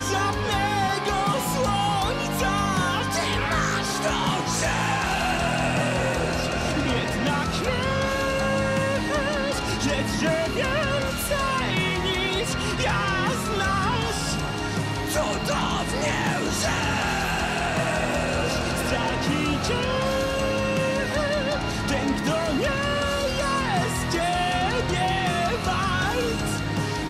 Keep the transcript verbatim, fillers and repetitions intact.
Żadnego słońca, ty masz to żyć. Jednak wiesz, że więcej niż ja znasz, cudownie łżesz. Straci cię ten, kto nie jest ciebie wart.